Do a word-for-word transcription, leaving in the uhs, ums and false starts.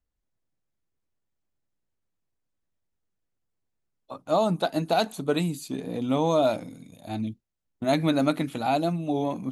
اه انت انت قاعد في باريس اللي هو يعني من اجمل الاماكن في العالم،